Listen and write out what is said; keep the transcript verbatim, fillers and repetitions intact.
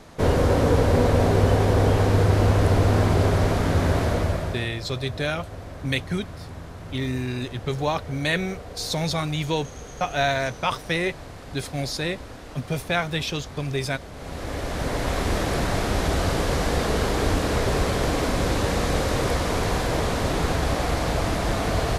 Les auditeurs m'écoutent, ils, ils peuvent voir que même sans un niveau euh, parfait de français, on peut faire des choses comme des...